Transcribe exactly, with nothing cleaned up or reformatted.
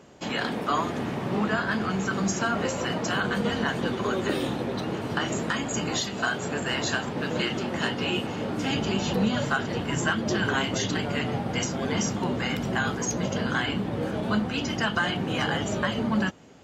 hier an Bord oder an unserem Service Center an der Landebrücke. Als einzige Schifffahrtsgesellschaft befährt die K D täglich mehrfach die gesamte Rheinstrecke des UNESCO-Welterbes Mittelrhein und bietet dabei mehr als hundert